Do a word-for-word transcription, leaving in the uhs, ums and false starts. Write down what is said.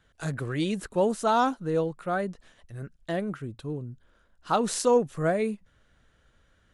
Agreed, quotha, they all cried, in an angry tone. How so, pray?